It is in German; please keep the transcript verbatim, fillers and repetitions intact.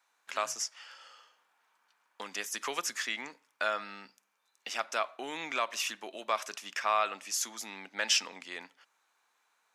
Classes. Und jetzt die Kurve zu kriegen, ähm, ich habe da unglaublich viel beobachtet, wie Karl und wie Susan mit Menschen umgehen.